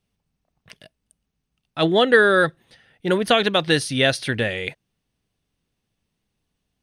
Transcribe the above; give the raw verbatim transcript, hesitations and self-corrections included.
I wonder, you know, we talked about this yesterday.